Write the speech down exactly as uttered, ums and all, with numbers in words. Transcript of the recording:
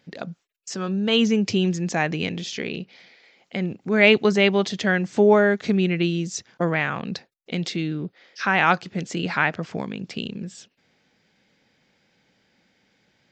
uh, some amazing teams inside the industry, and were was able to turn four communities around into high occupancy, high performing teams.